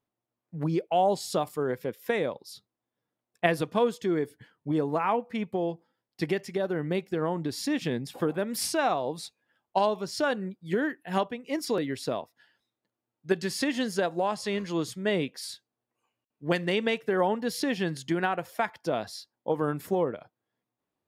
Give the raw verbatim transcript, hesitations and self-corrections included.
we all suffer if it fails. As opposed to if we allow people to get together and make their own decisions for themselves, all of a sudden you're helping insulate yourself. The decisions that Los Angeles makes, when they make their own decisions, do not affect us over in Florida.